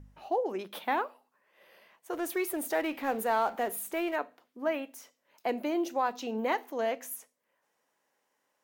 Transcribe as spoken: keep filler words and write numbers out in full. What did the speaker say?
Holy cow! So this recent study comes out that staying up late and binge watching Netflix